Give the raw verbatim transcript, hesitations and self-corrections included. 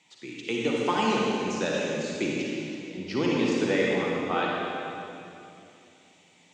speech, a defiant concession speech. And joining us today on the podcast